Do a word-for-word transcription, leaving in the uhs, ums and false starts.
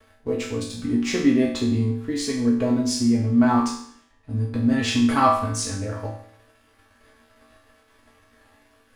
which was to be attributed to the increasing redundancy and amount and the diminishing confidence in their hold.